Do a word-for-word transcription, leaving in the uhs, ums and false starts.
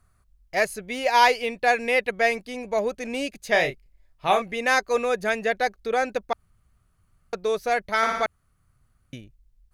SBI. Internet banking बहुत नीक छैक। हम बिना कोनो झंझटक तुरन्त पाइ दोसर ठाम पठा सकैत छी।